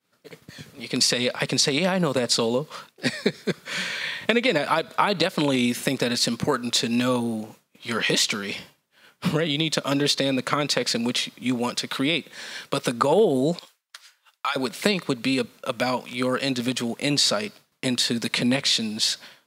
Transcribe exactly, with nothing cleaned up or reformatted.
You can say, I can say, yeah, I know that solo. And again, I, I definitely think that it's important to know your history, right? You need to understand the context in which you want to create. But the goal, I would think, would be a, about your individual insight into the connections